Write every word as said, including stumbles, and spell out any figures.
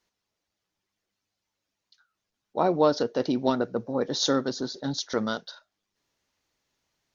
Why was it that he wanted the boy to serve as his instrument?